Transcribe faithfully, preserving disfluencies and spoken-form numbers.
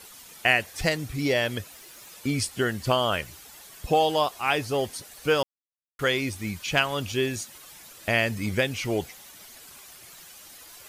at ten p.m. Eastern Time. Paula Eiselt's film portrays the challenges and eventual